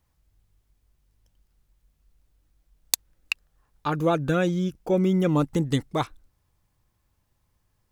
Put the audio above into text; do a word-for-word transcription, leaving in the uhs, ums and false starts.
Adu adan yi komi nyaman tendeng kpah.